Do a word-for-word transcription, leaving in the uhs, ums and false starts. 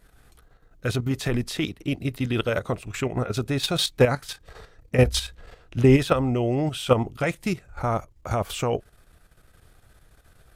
altså vitalitet ind i de litterære konstruktioner. Altså det er så stærkt at læse om nogen, som rigtig har haft sorg